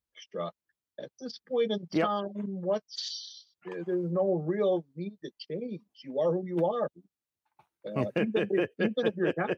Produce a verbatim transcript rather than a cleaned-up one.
extra. At this point in time, yep. what's there's no real need to change. You are who you are. Uh, even, if, even if you're not